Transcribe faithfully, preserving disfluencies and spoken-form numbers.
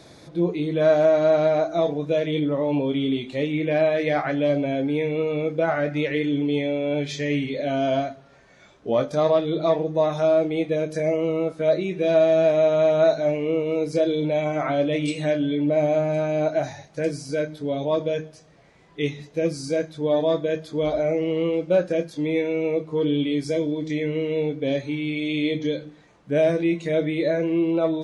إلى أرذل العمر لكي لا يعلم من بعد علم شيئا وترى الأرض هامدة فإذا أنزلنا عليها الماء اهتزت وربت اهتزت وربت وأنبتت من كل زوج بهيج ذلك بأن الله